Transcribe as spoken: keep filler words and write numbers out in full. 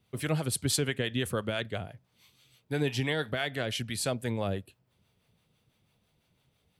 if you don't have a specific idea for a bad guy, then the generic bad guy should be something like